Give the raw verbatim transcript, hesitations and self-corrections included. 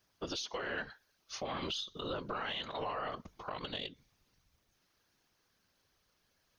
of the square forms the Brian Lara Promenade.